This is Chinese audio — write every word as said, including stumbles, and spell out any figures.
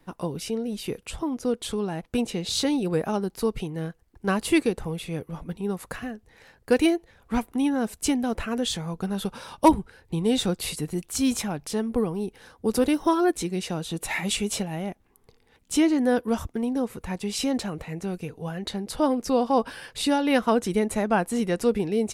呕心沥血创作出来并且深以为傲的作品呢，拿去给同学 Rachmaninoff 看。隔天 Rachmaninoff 见到他的时候跟他说，哦，你那首曲子的技巧真不容易，我昨天花了几个小时才学起来耶。接着呢 Rachmaninoff 他就现场弹奏给完成创作后需要练好几天才把自己的作品练起